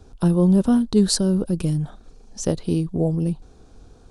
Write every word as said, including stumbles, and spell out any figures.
"I will never do so again," said he warmly.